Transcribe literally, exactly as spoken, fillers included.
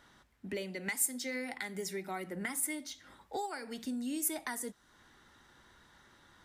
blame the messenger and disregard the message, or we can use it as a